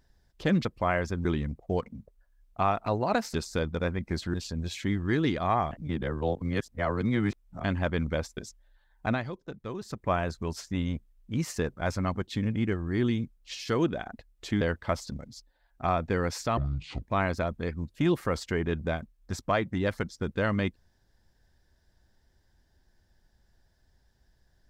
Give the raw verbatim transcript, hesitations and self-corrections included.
chemical suppliers are really important. Uh, a lot of this uh, that I think is this industry really are, you know, rolling its revenue and have investors. And I hope that those suppliers will see E S I P as an opportunity to really show that to their customers. Uh, there are some suppliers out there who feel frustrated that despite the efforts that they're making,